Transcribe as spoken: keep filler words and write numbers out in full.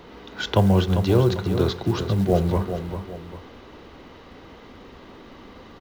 Что можно делать, когда скучно бомба?